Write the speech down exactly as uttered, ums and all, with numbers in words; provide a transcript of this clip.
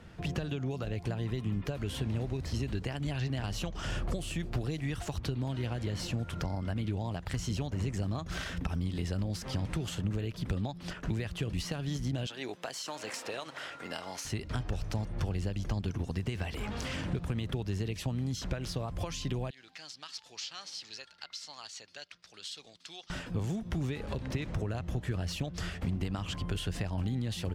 L'hôpital de Lourdes avec l'arrivée d'une table semi-robotisée de dernière génération conçue pour réduire fortement l'irradiation tout en améliorant la précision des examens. Parmi les annonces qui entourent ce nouvel équipement, l'ouverture du service d'imagerie aux patients externes, une avancée importante pour les habitants de Lourdes et des Vallées. Le premier tour des élections municipales se rapproche, il aura lieu le quinze mars prochain. Si vous êtes absent à cette date ou pour le second tour, vous pouvez opter pour la procuration, une démarche qui peut se faire en ligne sur le